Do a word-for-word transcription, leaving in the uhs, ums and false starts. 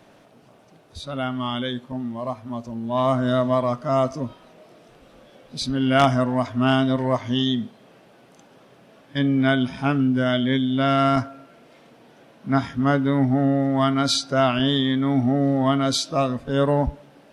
السلام عليكم ورحمة الله وبركاته. بسم الله الرحمن الرحيم. إن الحمد لله نحمده ونستعينه ونستغفره